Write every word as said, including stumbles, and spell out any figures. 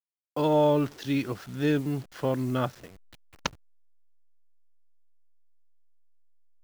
all three of them for nothing.